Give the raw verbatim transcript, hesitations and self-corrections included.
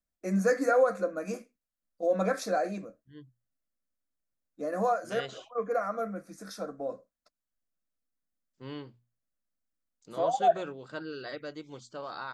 انزاجي دوت لما جه هو ما جابش لعيبه، مم. يعني هو زي ما ماشي. بيقولوا كده عمل من الفسيخ شربات. مم. ان هو فهو صبر وخلى اللعيبه دي بمستوى